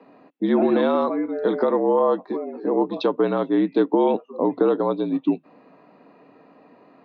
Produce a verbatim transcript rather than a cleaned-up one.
Hirigunea elkargoak egokitzapenak egiteko aukerak ematen ditu.